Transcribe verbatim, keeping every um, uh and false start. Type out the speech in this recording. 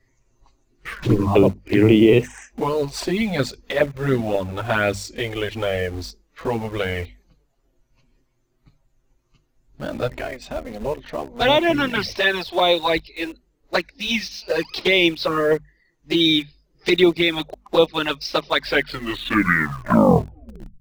No, it really is. Well, seeing as everyone has English names, probably... Man, that guy is having a lot of trouble. But I don't understand is why, like, in like these uh, games are the video game equivalent of stuff like Sex and the City.